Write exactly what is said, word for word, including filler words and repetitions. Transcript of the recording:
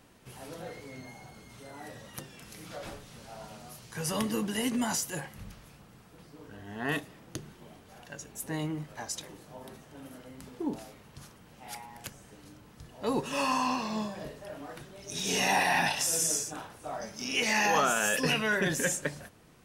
Cause I'm the Blade Master. Alright. Does its thing. Pass turn. Ooh. Oh! Yes! Yes! What? Slivers!